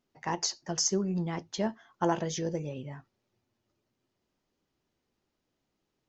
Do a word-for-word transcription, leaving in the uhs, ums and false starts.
destacats del seu llinatge a la regió de Lleida.